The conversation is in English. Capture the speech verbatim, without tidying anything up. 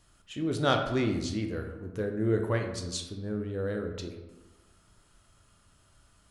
She was not pleased, either, with their new acquaintance's familiarity.